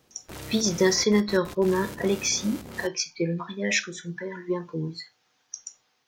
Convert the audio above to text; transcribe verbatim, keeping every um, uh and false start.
Fils d'un sénateur romain, Alexis a accepté le mariage que son père lui impose.